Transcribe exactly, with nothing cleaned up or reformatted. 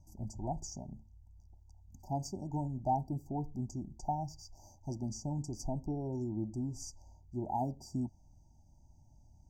interruption. Constantly going back and forth between tasks has been shown to temporarily reduce your I Q.